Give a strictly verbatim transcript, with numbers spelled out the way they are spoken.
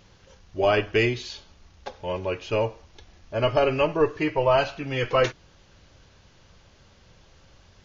wide base on like so. And I've had a number of people asking me if I